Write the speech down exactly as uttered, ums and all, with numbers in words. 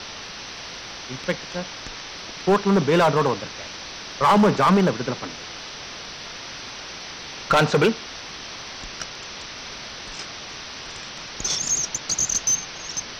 Inspector sir, கோர்ட்ல இருந்து fail ஆர்டரோட வந்திருக்கேன். ராம ஜாமீன்ல விடுதலை பண்ணு. கான்ஸ்டபிள்,